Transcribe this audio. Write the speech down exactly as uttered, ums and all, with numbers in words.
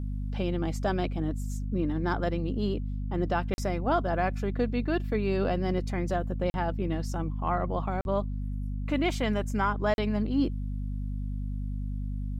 pain in my stomach and it's, you know, not letting me eat. And the doctor's saying, well, that actually could be good for you. And then it turns out that they have, you know, some horrible, horrible condition that's not letting them eat.